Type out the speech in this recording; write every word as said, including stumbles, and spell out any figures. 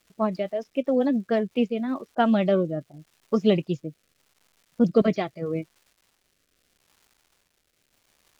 पहुँच जाता है उसके, तो वो ना गलती से ना उसका मर्डर हो जाता है उस लड़की से, खुद को बचाते हुए।